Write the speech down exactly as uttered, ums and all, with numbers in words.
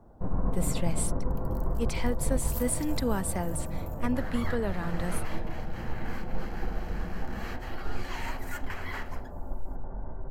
This rest, it helps us listen to ourselves and the people around us.